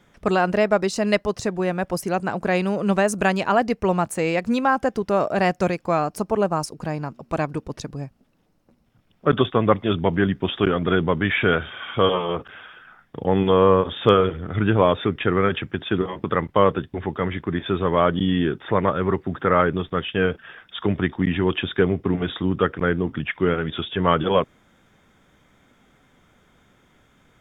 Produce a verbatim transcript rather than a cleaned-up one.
Podle Andreje Babiše nepotřebujeme posílat na Ukrajinu nové zbraně, ale diplomacii. Jak vnímáte tuto rétoriku a co podle vás Ukrajina opravdu potřebuje? Je to standardně zbabělý postoj Andreje Babiše. On se hrdě hlásil k červené čepici Donalda Trumpa a teď v okamžiku, kdy se zavádí cla na Evropu, která jednoznačně zkomplikují život českému průmyslu, tak najednou kličkuje a neví, co s tím má dělat.